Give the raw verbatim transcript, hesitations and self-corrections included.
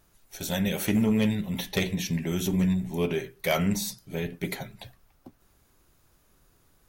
Für seine Erfindungen und technischen Lösungen wurde Ganz weltbekannt.